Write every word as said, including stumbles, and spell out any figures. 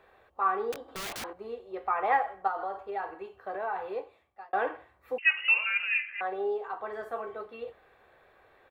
पाणी हे अगदी पाण्याबाबत हे अगदी खरं आहे, कारण आणि आपण जसं म्हणतो की